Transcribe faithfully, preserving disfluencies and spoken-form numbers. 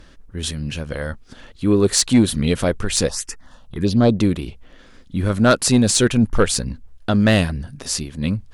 resumed Javert. "You will excuse me if I persist. It is my duty. You have not seen a certain person, a man, this evening?"